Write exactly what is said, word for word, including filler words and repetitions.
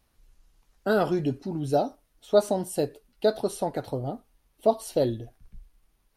un rue de Poulouza, soixante-sept, quatre cent quatre-vingts, Forstfeld